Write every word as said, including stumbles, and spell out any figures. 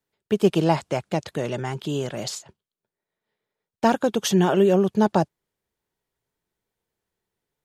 Pitikin lähteä kätköilemään kiireessä. Tarkoituksena oli ollut napata